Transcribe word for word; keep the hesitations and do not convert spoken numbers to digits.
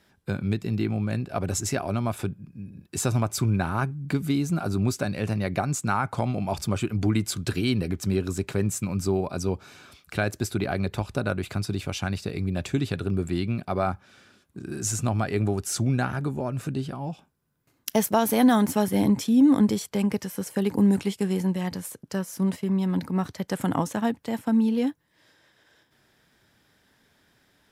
äh, mit in dem Moment. Aber das ist ja auch nochmal für, ist das nochmal zu nah gewesen? Also muss deinen Eltern ja ganz nah kommen, um auch zum Beispiel im Bulli zu drehen. Da gibt es mehrere Sequenzen und so. Also klar, jetzt bist du die eigene Tochter, dadurch kannst du dich wahrscheinlich da irgendwie natürlicher drin bewegen. Aber ist es nochmal irgendwo zu nah geworden für dich auch? Es war sehr nah und zwar sehr intim und ich denke, dass es völlig unmöglich gewesen wäre, dass, dass so einen Film jemand gemacht hätte von außerhalb der Familie.